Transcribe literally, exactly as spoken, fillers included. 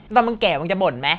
ตอนมึงแก่มึงจะบ่นไหม